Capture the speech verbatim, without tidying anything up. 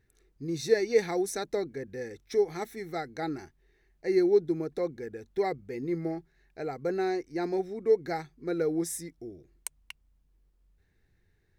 Niger ye Awusatɔ geɖe tso hafi va Ghana, eye wo dometɔ geɖe toa Beni mɔ elabena yameŋuɖoga mele wo si o.